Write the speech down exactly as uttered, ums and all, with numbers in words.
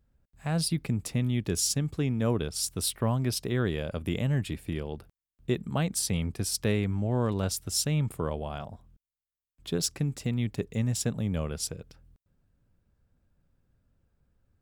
As you continue to simply notice the strongest area of the energy field, it might seem to stay more or less the same for a while. Just continue to innocently notice it.